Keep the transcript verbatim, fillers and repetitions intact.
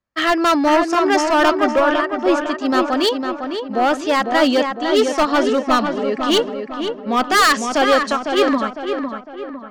पहाडमा मौसम र सडकको डरलाग्दो स्थितिमा पनि बस यात्रा यति सहज रूपमा भयो कि म त आश्चर्यचकित भएँ।